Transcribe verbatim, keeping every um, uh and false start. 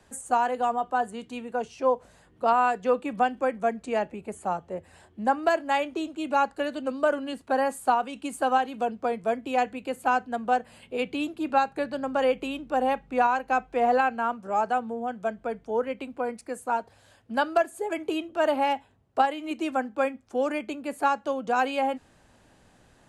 सारेगामापा जी TV का show का जो कि वन पॉइंट वन टीआरपी के साथ है। नंबर नाइनटीन की बात करें तो नंबर उन्नीस पर है सावी की सवारी वन पॉइंट वन टीआरपी के साथ। नंबर अठारह की बात करें तो नंबर अठारह पर है प्यार का पहला नाम Radha Mohan one point four rating points के साथ। नंबर सत्रह पर है Parineeti one point four rating के साथ। तो जारी है